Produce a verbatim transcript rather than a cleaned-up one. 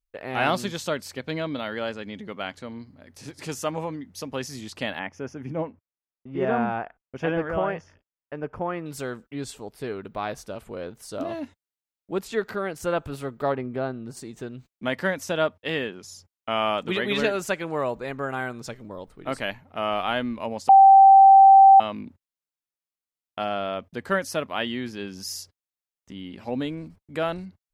And I honestly just started skipping them, and I realized I need to go back to them because some of them, some places you just can't access if you don't. Yeah, them, which and I didn't the realize. Coin, and the coins are useful too to buy stuff with. So, eh. What's your current setup as regarding guns, Ethan? My current setup is uh the we, regular... we just have the second world. Amber and I are in the second world. We just... Okay, uh, I'm almost. Um, uh, the current setup I use is the homing gun.